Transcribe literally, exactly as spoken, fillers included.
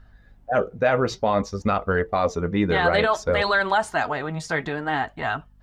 that, that response is not very positive either. Yeah, right? they don't. So. They learn less that way when you start doing that. Yeah.